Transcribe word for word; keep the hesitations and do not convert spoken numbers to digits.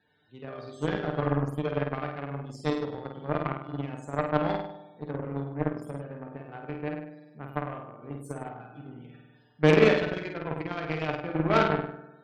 irabazi zuen, datorren ostiralean Barakaldo Bizkaiko jokatuko da, Martina Zarratamo, eta horrela dugunean ostiralearen batean Larreten, Nafarroa Leitza Iruña. Berria txapelketako finalak ere asteburuan,